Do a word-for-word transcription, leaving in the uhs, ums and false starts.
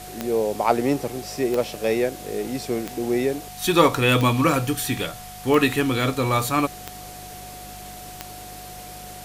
iyo macallimiinta runtii si ila shaqeeyaan ee soo dhaweeyeen sidoo kale maamulaha dugsiga boodhika magaalada Laasano